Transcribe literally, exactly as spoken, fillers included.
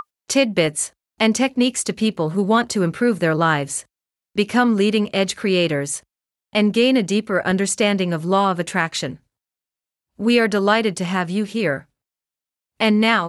tidbits, and techniques to people who want to improve their lives, become leading-edge creators, and gain a deeper understanding of law of attraction. We are delighted to have you here. And now,